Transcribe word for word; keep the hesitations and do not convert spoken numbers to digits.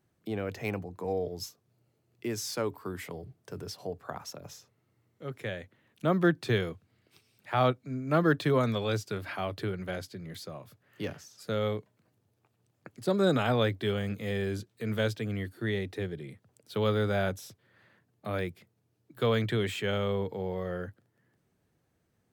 you know, attainable goals is so crucial to this whole process. Okay. Number two, how number two on the list of how to invest in yourself. Yes. So something that I like doing is investing in your creativity. So whether that's like going to a show or